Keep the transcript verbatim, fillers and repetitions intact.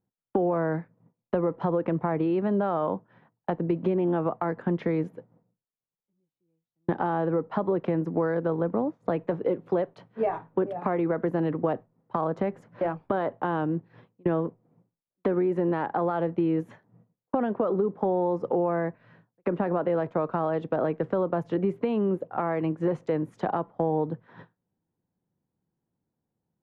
for the Republican Party, even though at the beginning of our country's uh, the Republicans were the liberals, like the, it flipped, yeah, which yeah. party represented what politics. Yeah. But, um, you know, the reason that a lot of these quote unquote loopholes, or like I'm talking about the Electoral College, but like the filibuster, these things are in existence to uphold